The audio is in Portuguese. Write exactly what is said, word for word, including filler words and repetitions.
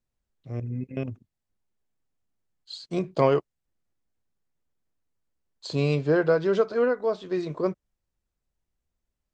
Hum, Então, eu, sim, verdade. Eu já, eu já gosto de vez em quando.